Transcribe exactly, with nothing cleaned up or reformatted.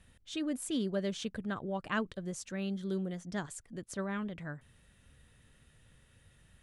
She would see whether she could not walk out of the strange luminous dusk that surrounded her.